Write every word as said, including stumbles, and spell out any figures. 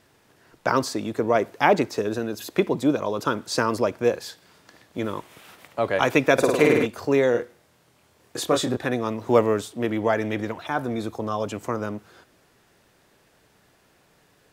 bouncy. You could write adjectives, and it's, people do that all the time. Sounds like this, you know. Okay. I think that's, that's okay, okay to be clear, especially depending on whoever's maybe writing. Maybe they don't have the musical knowledge in front of them.